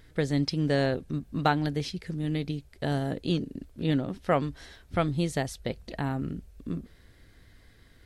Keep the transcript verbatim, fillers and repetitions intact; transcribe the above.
presenting the Bangladeshi community uh, in, you know, from from his aspect. Um,